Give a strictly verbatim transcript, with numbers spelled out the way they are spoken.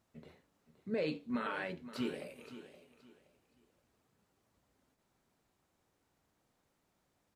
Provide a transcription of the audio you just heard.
Make my day.